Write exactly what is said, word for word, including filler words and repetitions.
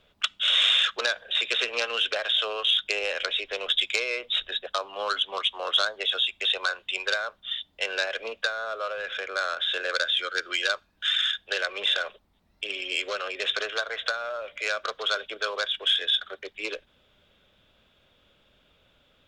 Una, sí que serien uns versos que reciten uns xiquets des de fa molts, molts, molts anys, i això sí que se mantindrà en l'ermita a l'hora de fer la celebració reduïda de la missa. I, i, bueno, i després la resta que ha proposat l'equip de governs pues, és repetir